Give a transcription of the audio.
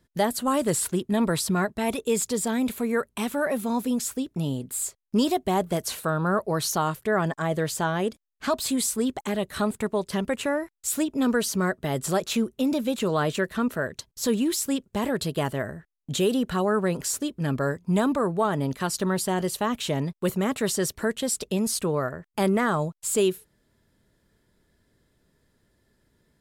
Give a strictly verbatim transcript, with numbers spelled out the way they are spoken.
That's why the Sleep Number Smart Bed is designed for your ever-evolving sleep needs. Need a bed that's firmer or softer on either side? Helps you sleep at a comfortable temperature? Sleep Number Smart Beds let you individualize your comfort, so you sleep better together. J D Power ranks Sleep Number number one in customer satisfaction with mattresses purchased in-store. And now, save